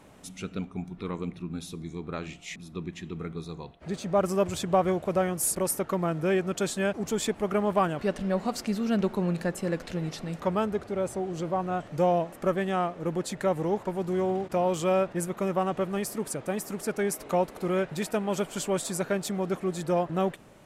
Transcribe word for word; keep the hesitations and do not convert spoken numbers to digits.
Sprzętem komputerowym trudno jest sobie wyobrazić zdobycie dobrego zawodu. Dzieci bardzo dobrze się bawią, układając proste komendy, jednocześnie uczą się programowania. Piotr Miałchowski z Urzędu Komunikacji Elektronicznej. Komendy, które są używane do wprawienia robocika w ruch, powodują to, że jest wykonywana pewna instrukcja. Ta instrukcja to jest kod, który gdzieś tam może w przyszłości zachęci młodych ludzi do nauki.